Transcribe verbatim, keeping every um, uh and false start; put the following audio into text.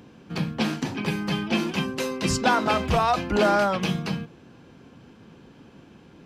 It's not my problem.